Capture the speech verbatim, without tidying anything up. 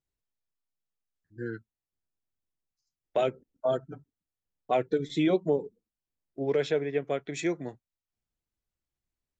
Hı. Fark, farklı, farklı bir şey yok mu? Uğraşabileceğim farklı bir şey yok mu?